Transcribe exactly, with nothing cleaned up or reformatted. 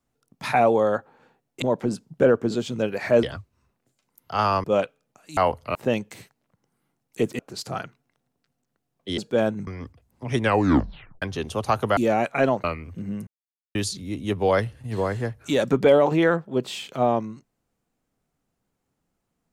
power, more pos- better position than it has. Yeah. Um, but oh, uh, I think it's it this time. Yeah. It's been. Okay, now we're engines. We'll talk about. Yeah, I, I don't. Um, mm-hmm. Just y- your boy, your boy here. Yeah, Babarrel here, which um,